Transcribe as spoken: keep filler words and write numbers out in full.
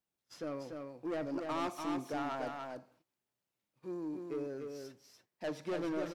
So we have an awesome God who is has given us